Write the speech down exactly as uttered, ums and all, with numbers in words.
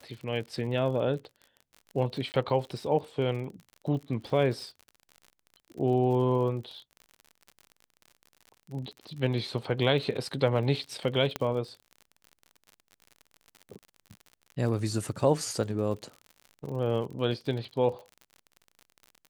relativ neu, zehn Jahre alt. Und ich verkaufe das auch für einen guten Preis. Und wenn ich so vergleiche, es gibt einfach nichts Vergleichbares. Ja, aber wieso verkaufst du es dann überhaupt? Äh, weil ich den nicht brauche.